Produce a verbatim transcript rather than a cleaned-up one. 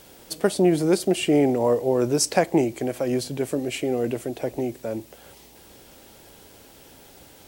This person used this machine or, or this technique, and if I used a different machine or a different technique, then